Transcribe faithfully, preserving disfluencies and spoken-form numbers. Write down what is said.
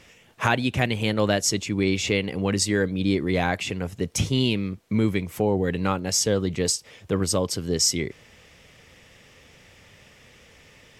How do you kind of handle that situation, and what is your immediate reaction of the team moving forward and not necessarily just the results of this series?